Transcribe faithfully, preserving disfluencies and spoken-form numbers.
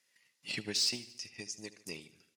He received his nickname